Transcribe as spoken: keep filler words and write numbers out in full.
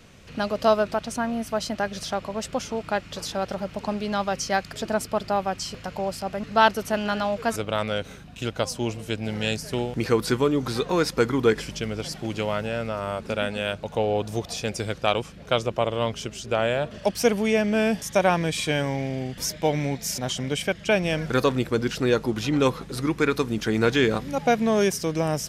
na gotowe, a czasami jest właśnie tak, że trzeba kogoś poszukać, czy trzeba trochę pokombinować, jak przetransportować taką osobę. Bardzo cenna nauka. Zebranych kilka służb w jednym miejscu. Michał Cywoniuk z O S P Gródek. Ćwiczymy też współdziałanie na terenie około dwóch tysięcy hektarów. Każda para rąk się przydaje. Obserwujemy, staramy się wspomóc naszym doświadczeniem. Ratownik medyczny Jakub Zimnoch z grupy ratowniczej Nadzieja. Na pewno jest to dla nas